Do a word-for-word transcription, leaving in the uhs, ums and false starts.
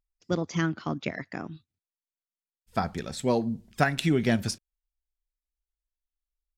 little town called Jericho. Fabulous. Well, thank you again for